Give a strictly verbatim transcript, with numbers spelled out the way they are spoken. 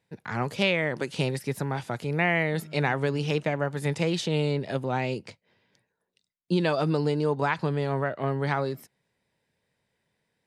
I don't care, but Candace gets on my fucking nerves. Mm-hmm. And I really hate that representation of like, you know, of millennial black women on, on reality